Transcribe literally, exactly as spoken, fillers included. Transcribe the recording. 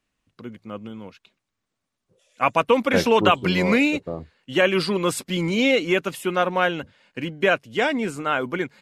прыгать на одной ножке. А потом пришло, да, блины, это... я лежу на спине, и это все нормально. Ребят, я не знаю, блин,